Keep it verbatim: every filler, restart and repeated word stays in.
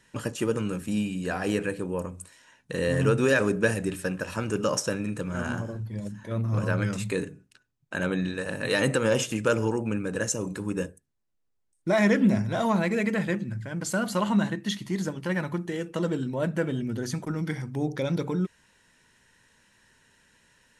ما خدش باله ان في عيل راكب ورا. آه، الواد مم. وقع واتبهدل، فانت الحمد لله اصلا ان انت يا نهار ما ابيض، يا ما نهار اتعملتش ابيض. كده. انا من ال... يعني انت ما عشتش بقى الهروب من المدرسه والجو ده؟ لا هربنا، لا هو احنا كده كده هربنا فاهم، بس انا بصراحه ما هربتش كتير، زي ما قلت لك انا كنت ايه الطالب المؤدب اللي المدرسين كلهم بيحبوه الكلام ده كله.